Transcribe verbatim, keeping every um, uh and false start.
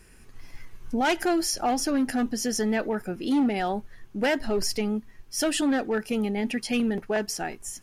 Lycos also encompasses a network of email, web hosting, social networking and entertainment websites.